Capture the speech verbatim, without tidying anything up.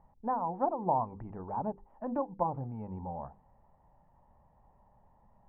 Now run along, Peter Rabbit, and don't bother me any more."